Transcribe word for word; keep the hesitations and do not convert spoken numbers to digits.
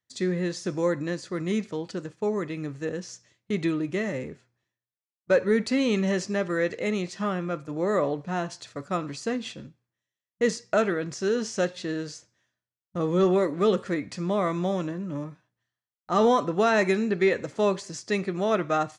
to his subordinates were needful to the forwarding of this, he duly gave. But routine has never at any time of the world passed for conversation. His utterances, such as, oh, we'll work Willow Creek tomorrow morning, or I want the wagon to be at the Forks of Stinking Water by